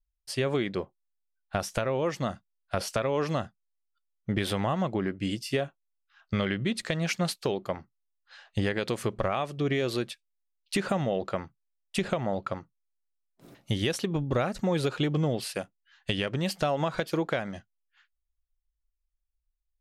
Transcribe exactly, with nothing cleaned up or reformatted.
Я выйду. Осторожно, осторожно. Без ума могу любить я. Но любить, конечно, с толком. Я готов и правду резать. Тихомолком, тихомолком. Если бы брат мой захлебнулся, я бы не стал махать руками.